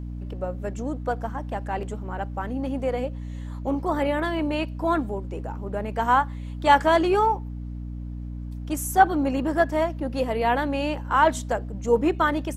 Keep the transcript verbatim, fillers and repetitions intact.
के बावजूद पर कहा कि अकाली जो हमारा पानी नहीं दे रहे उनको हरियाणा में कौन वोट देगा। हुड्डा ने कहा कि अकालियों की सब मिलीभगत है, क्योंकि हरियाणा में आज तक जो भी पानी की